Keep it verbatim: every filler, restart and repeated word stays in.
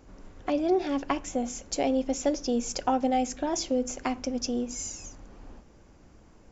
I didn't have access to any facilities to organize grassroots activities.